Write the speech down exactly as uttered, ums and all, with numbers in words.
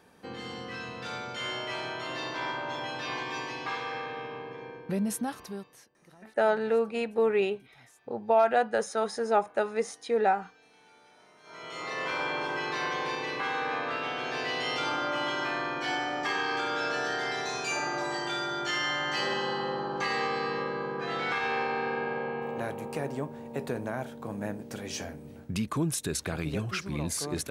Wenn es Nacht wird, the Luggi-Buri, who bordered the sources of the Vistula. L'art du carillon est un art quand même très jeune. Die Kunst des Carillon-Spiels ist